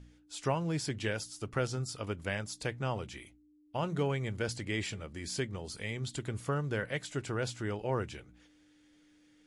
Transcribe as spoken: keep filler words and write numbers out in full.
strongly suggests the presence of advanced technology. Ongoing investigation of these signals aims to confirm their extraterrestrial origin.